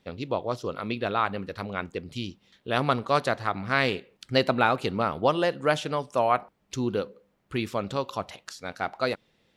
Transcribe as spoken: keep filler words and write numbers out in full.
อย่างที่บอกว่าส่วนอะมิกดาลาเนี่ยมันจะทำงานเต็มที่แล้วมันก็จะทำให้ในตำราเขาเขียนว่า what led rational thought to the prefrontal cortex นะครับก็อย่าง